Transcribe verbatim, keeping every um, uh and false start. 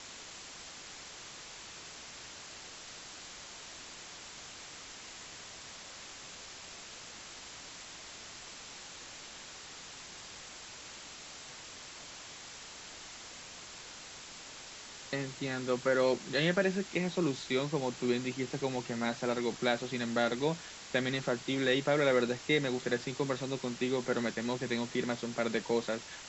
Entiendo, pero a mí me parece que esa solución, como tú bien dijiste, como que más a largo plazo, sin embargo, también es factible. Y Pablo, la verdad es que me gustaría seguir conversando contigo, pero me temo que tengo que irme a hacer un par de cosas.